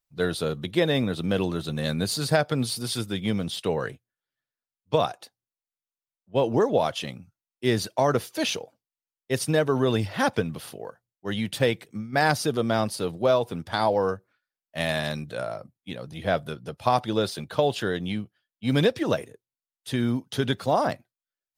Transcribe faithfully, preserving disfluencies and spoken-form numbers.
There's a beginning, there's a middle, there's an end. This is happens. This is the human story. But what we're watching is artificial. It's never really happened before, where you take massive amounts of wealth and power, and uh, you know, you have the the populace and culture, and you you manipulate it to to decline.